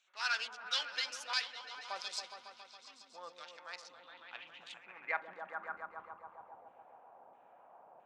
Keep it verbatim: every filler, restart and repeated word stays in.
Claramente não tem saída. Vou fazer o seguinte. Enquanto, acho que é mais simples. A gente responder a